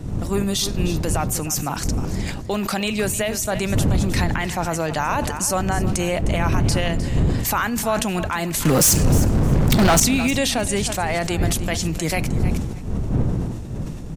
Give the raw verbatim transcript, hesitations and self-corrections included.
römischen Besatzungsmacht. Und Cornelius selbst war dementsprechend kein einfacher Soldat, sondern der, er hatte Verantwortung und Einfluss. Und aus jüdischer Sicht war er dementsprechend direkt